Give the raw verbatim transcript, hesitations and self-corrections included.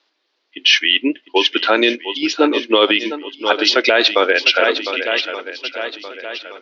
In Schweden, Großbritannien, Island und Norwegen hat es vergleichbare Entscheidungen gegeben.